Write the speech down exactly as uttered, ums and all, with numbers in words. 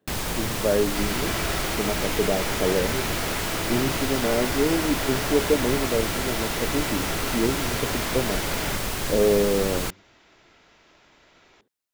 vai vindo de uma faculdade falando, e o ensino médio entrou também no Brasil na nossa cultura, e eu nunca fui formar. É...